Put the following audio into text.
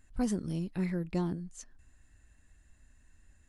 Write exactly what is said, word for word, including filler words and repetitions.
Presently I heard guns.